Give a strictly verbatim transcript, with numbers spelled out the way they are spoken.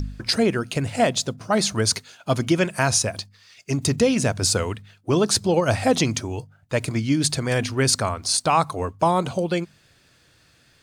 A trader can hedge the price risk of a given asset. In today's episode, we'll explore a hedging tool that can be used to manage risk on stock or bond holding.